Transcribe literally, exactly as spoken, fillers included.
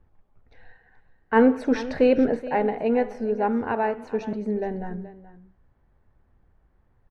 Anzustreben ist eine enge Zusammenarbeit zwischen diesen Ländern.